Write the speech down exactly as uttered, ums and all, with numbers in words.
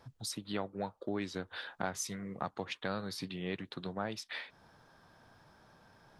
conseguir alguma coisa assim, apostando esse dinheiro e tudo mais.